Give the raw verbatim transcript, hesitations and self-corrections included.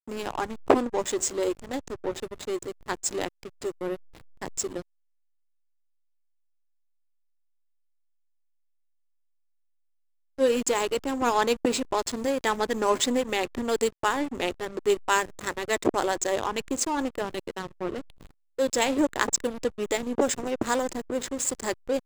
নিয়ে অনেকক্ষণ বসেছিল এখানে, তো বসে বসে এই যে খাচ্ছিল, একটু একটু করে খাচ্ছিল। তো এই জায়গাটা আমার অনেক বেশি পছন্দ। এটা আমাদের নরসিংদীর মেঘনা নদীর পার, মেঘনা নদীর পার থানাঘাট বলা যায়, অনেক কিছু অনেকে অনেকে নাম বলে। তো যাই হোক, আজকের মতো বিদায় নিব। সবাই ভালো থাকবে, সুস্থ থাকবে।